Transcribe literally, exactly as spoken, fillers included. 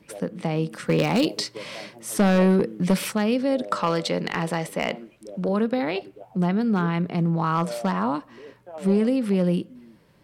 that they create. So the flavoured collagen, as I said, waterberry, lemon lime and wildflower, really, really